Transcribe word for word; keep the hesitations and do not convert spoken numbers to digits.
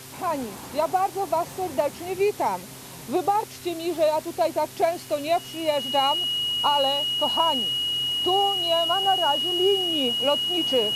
Kochani, ja bardzo Was serdecznie witam. Wybaczcie mi, że ja tutaj tak często nie przyjeżdżam, ale kochani, tu nie ma na razie linii lotniczych.